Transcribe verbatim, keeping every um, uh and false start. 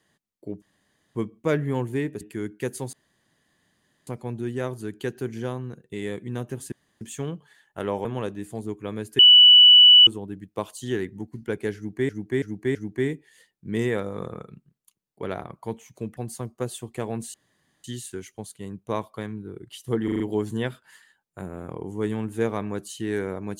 Qu'on peut pas lui enlever parce que quatre cent cinquante-deux yards, quatre touchdowns et heu, une interception. Alors vraiment la défense d'Oklahoma State en début de partie avec beaucoup de plaquages loupés, loupés, loupés, loupés. Mais heu, voilà, quand tu comprends cinq passes sur quarante-six, je pense qu'il y a une part quand même de qui doit lui revenir. Heu, voyons le verre à moitié, heu, à moitié